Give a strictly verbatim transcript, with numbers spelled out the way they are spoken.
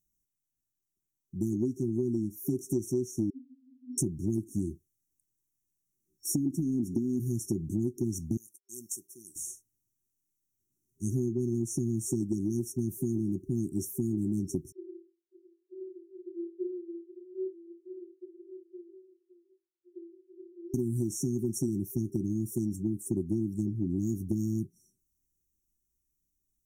that we can really fix this issue to break you. Sometimes God has to break us back into place. I heard one of those songs say that life's not falling apart, it's falling into place. In his sovereignty and the fact that all things work for the good of them who love God